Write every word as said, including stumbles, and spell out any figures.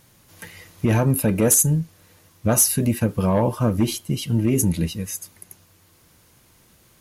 Wir haben vergessen, was für die Verbraucher wichtig und wesentlich ist.